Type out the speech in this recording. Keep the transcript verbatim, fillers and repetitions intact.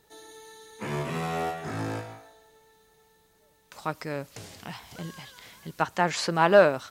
Je crois que elle, elle, elle partage ce malheur.